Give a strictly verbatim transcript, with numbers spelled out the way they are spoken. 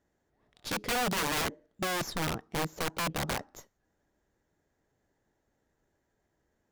Chicken Dollop, Mee Sua and Satay Babat